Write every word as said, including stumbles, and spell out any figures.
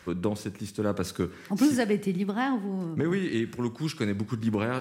dans cette liste-là parce que... En plus, si... vous avez été libraire, vous... Mais oui, et pour le coup, je connais beaucoup de libraires.